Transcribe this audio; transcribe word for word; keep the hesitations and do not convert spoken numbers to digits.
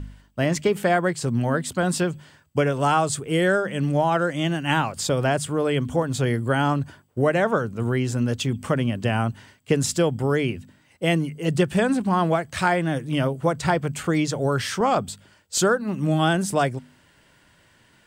Landscape fabrics are more expensive, but it allows air and water in and out. So that's really important. So your ground, whatever the reason that you're putting it down, can still breathe. And it depends upon what kind of, you know, what type of trees or shrubs. Certain ones like